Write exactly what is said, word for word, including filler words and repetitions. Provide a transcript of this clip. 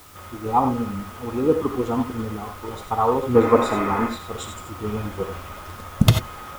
Idealment, hauria de proposar en primer lloc les paraules més versemblants per substituir l'anterior.